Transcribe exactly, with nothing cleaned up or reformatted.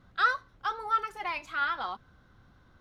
เอ้าเอามึงว่านักแสดงช้าเหรอ